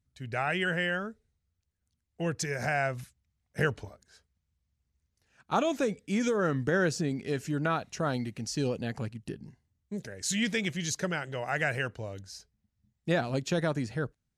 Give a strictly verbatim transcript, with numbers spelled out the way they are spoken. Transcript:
to dye your hair or to have hair plugs? I don't think either are embarrassing if you're not trying to conceal it and act like you didn't. Okay, so you think if you just come out and go, I got hair plugs. Yeah, like check out these hair